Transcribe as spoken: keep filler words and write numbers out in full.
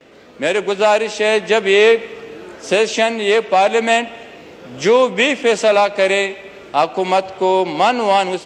मेरी गुजारिश है, जब ये सेशन ये पार्लियामेंट जो भी फैसला करे हुकूमत को मन वन